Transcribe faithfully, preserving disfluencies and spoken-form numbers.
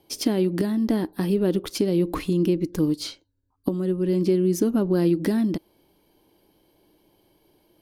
kya Uganda ahi barikukirayo kuhinga ebitookye omuri burengyerwa izooba bwa Uganda.